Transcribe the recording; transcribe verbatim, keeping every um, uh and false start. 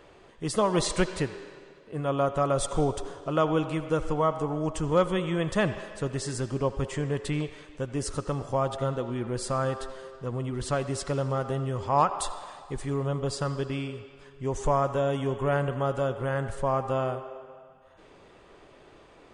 It's not restricted in Allah Ta'ala's court. Allah will give the thawab, the reward to whoever you intend. So this is a good opportunity that this Khatam Khwajgan that we recite, that when you recite this kalama, then your heart, if you remember somebody, your father, your grandmother, grandfather,